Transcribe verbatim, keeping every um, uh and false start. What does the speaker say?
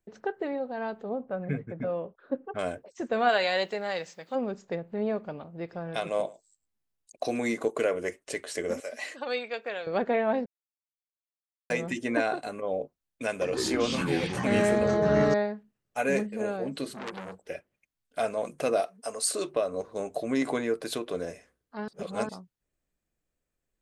作ってみようかなと思ったんですけど、はい。ちょっとまだやれてないですね。今度ちょっとやってみようかな。時間ある時。あの、小麦粉クラブでチェックしてください。小麦粉クラブ、わかりまし最た。適な、あの、なんだろう、塩の量と水の。へえ、あれ、面白い。本当すごいと思って。あの、ただ、あの、スーパーのその小麦粉によってちょっとね、あ、なん